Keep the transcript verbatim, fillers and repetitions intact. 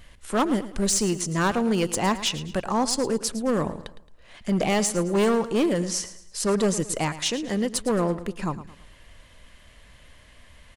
From it proceeds not only its action, but also its world. And as the will is, so does its action and its world become.